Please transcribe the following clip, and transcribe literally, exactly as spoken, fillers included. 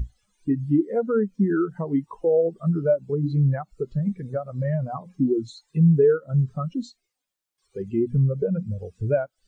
Did you ever hear how he crawled under that blazing naphtha tank and got a man out who was in there unconscious? They gave him the Bennett medal for that.